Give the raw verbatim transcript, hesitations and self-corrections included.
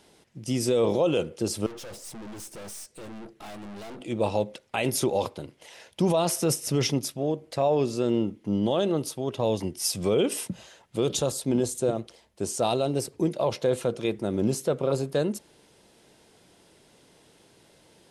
diese Rolle des Wirtschaftsministers in einem Land überhaupt einzuordnen. Du warst es zwischen zweitausendneun und zweitausendzwölf, Wirtschaftsminister des Saarlandes und auch stellvertretender Ministerpräsident.